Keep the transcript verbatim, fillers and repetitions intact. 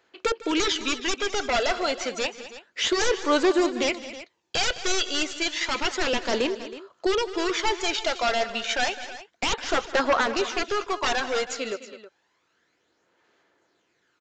একটি পুলিশ বিবৃতিতে বলা হয়েছে যে শোয়ের প্রযোজকদের এফএইসির সভা চলাকালীন কোনো কৌশল চেষ্টা করার বিষয়ে এক সপ্তাহ আগে সতর্ক করা হয়েছিল।